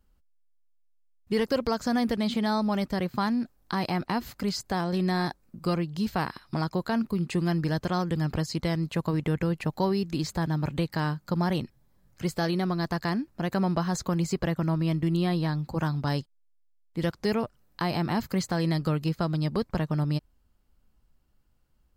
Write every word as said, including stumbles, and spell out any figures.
Direktur Pelaksana International Monetary Fund I M F Kristalina Georgieva melakukan kunjungan bilateral dengan Presiden Joko Widodo Jokowi di Istana Merdeka kemarin. Kristalina mengatakan mereka membahas kondisi perekonomian dunia yang kurang baik. Direktur I M F Kristalina Georgieva menyebut perekonomian